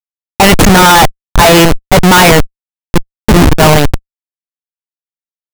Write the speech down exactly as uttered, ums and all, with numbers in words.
it's not, I admire going